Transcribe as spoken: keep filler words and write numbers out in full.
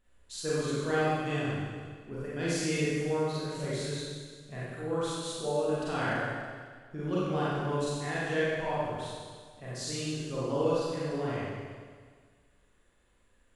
There was a crowned man, with emaciated forms and faces, and coarse, squalid attire, who looked like the most abject paupers, and seemed the lowest in the land.